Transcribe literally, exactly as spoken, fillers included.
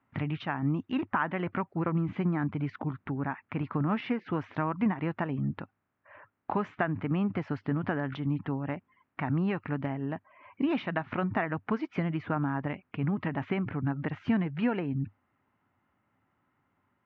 tredici anni, il padre le procura un insegnante di scultura che riconosce il suo straordinario talento. Costantemente sostenuta dal genitore, Camille Claudel riesce ad affrontare l'opposizione di sua madre, che nutre da sempre un'avversione violenta